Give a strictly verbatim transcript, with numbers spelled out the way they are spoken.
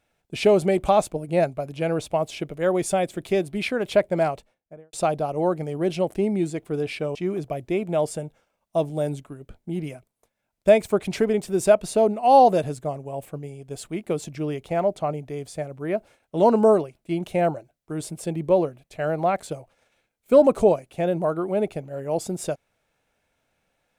The show is made possible, again, by the generous sponsorship of Airway Science for Kids. Be sure to check them out at airsci dot org. And the original theme music for this show is by Dave Nelson of Lens Group Media. Thanks for contributing to this episode, and all that has gone well for me this week goes to Julia Cannell, Tawny and Dave Santabria, Ilona Murley, Dean Cameron, Bruce and Cindy Bullard, Taryn Laxo, Phil McCoy, Ken and Margaret Winnikin, Mary Olson, Seth